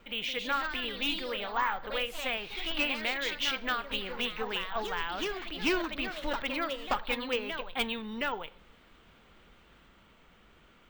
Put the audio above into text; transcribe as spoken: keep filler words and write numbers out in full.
should not be legally allowed. The way, say, gay marriage should not be legally allowed. You'd be flipping your fucking wig, and you know it.